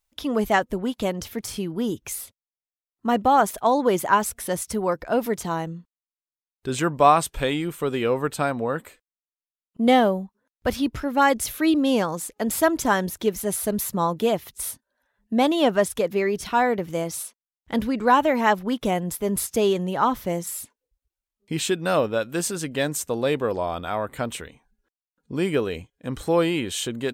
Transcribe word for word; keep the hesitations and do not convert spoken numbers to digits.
working without the weekend for two weeks. My boss always asks us to work overtime. Does your boss pay you for the overtime work? No, but he provides free meals and sometimes gives us some small gifts. Many of us get very tired of this, and we'd rather have weekends than stay in the office. He should know that this is against the labor law in our country. Legally, employees should get